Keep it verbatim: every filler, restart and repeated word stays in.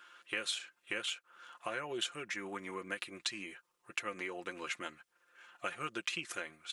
Yes, yes, I always heard you when you were making tea, returned the old Englishman. I heard the tea things,